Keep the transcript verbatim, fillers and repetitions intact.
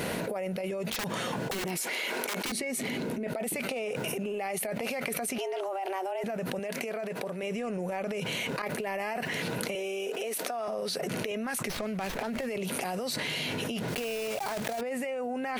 cuarenta y ocho horas. Entonces, me parece que la estrategia que está siguiendo el gobernador es la de poner tierra de por medio en lugar de aclarar eh, estos temas que son bastante delicados y que a través de una